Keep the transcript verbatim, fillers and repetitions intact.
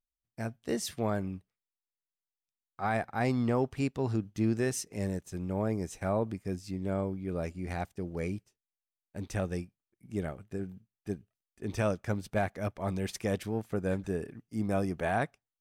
Now this one, I I know people who do this, and it's annoying as hell because you know you like you have to wait until they you know the the until it comes back up on their schedule for them to email you back.